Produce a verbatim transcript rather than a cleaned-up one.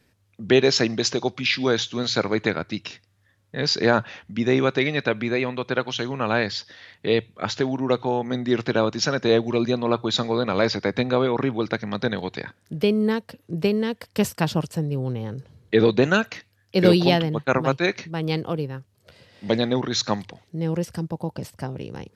berez hainbesteko pisua ez duen zerbaitegatik. Ez, ea, bidei bat egin eta bidei ondoterako zaigun ala ez. E, astebururako mendi irtera bat izan eta eguraldian nolako izango den ala ez. Eta etengabe horri bueltak ematen egotea. Denak, denak kezka sortzen digunean. Edo denak, edo, edo kontu bakar batek. Bai, baina hori da. Baina neurriz kanpo. Neurriz kanpoko kezka hori, bai.